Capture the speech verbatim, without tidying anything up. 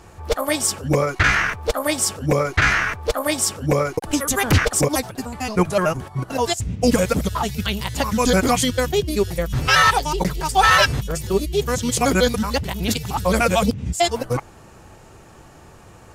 Eraser. What? Eraser. What? Eraser. What? Peter. What? No, no, no. Okay. I I attack you. Then she will make you here. First, do it. First, we start in the music.